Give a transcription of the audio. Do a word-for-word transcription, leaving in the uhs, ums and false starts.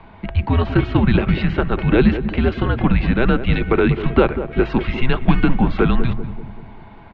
y conocer sobre las bellezas naturales que la zona cordillerana tiene para disfrutar. Las oficinas cuentan con salón de